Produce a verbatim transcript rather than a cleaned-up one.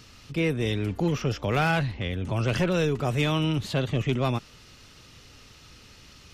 Del curso escolar, el consejero de Educación, Sergio Silva.